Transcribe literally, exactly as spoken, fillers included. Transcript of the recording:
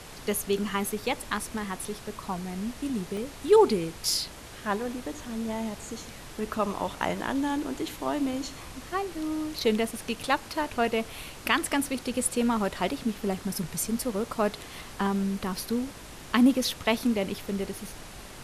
Deswegen heiße ich jetzt erstmal herzlich willkommen die liebe Judith. Hallo liebe Tanja, herzlich willkommen auch allen anderen und ich freue mich. Hallo, schön, dass es geklappt hat. Heute ganz, ganz wichtiges Thema. Heute halte ich mich vielleicht mal so ein bisschen zurück. Heute ähm, darfst du einiges sprechen, denn ich finde, das ist